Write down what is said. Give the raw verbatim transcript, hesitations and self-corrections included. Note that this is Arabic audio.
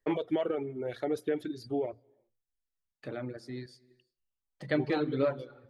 كان بتمرن خمس ايام في الاسبوع. كلام لذيذ. انت كام كيلو وبعمل دلوقتي؟